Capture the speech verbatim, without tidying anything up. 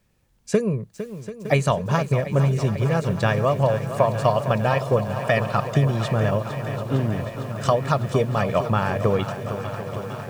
ซึ่งไอ้สองภาคเนี้ยมันมีสิ่งที่น่าสนใจว่าพอ FromSoft มันได้คนแฟนคลับที่นิชมาแล้วเขาทำเกมใหม่ออกมาโดย